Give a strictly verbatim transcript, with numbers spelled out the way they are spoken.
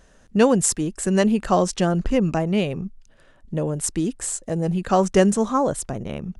No one speaks, and then he calls John Pym by name. No one speaks, and then he calls Denzil Hollis by name.